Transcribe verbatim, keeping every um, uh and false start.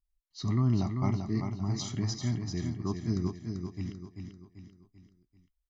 solo en la parte más fresca del brote del